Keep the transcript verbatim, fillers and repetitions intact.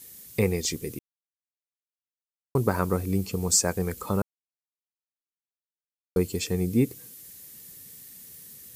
انرژی بدید. به همراه لینک مستقیم کانال که شنیدید